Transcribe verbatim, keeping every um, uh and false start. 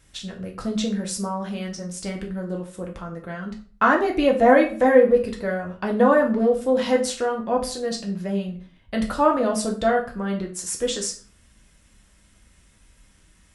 passionately, clenching her small hands and stamping her little foot upon the ground. I may be a very, very wicked girl. I know I am wilful, headstrong, obstinate, and vain, and call me also dark-minded, suspicious.